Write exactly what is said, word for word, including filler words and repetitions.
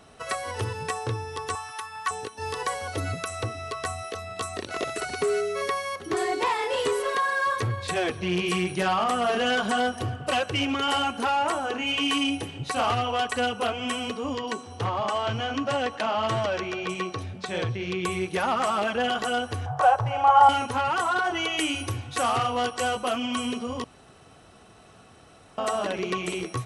छठी ग्यारह प्रतिमाधारी श्रावक बंधु आनंदकारी। छठी ग्यारह प्रतिमाधारी श्रावक बंधु